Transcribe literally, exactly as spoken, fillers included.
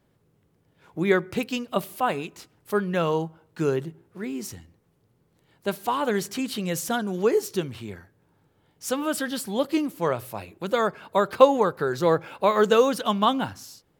We are picking a fight for no good reason. The Father is teaching his Son wisdom here. Some of us are just looking for a fight with our, our coworkers or, or, or those among us.